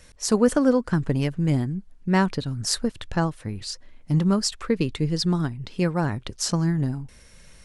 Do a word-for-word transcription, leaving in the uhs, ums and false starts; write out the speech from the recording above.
So with a little company of men, mounted on swift palfreys, and most privy to his mind, he arrived at Salerno.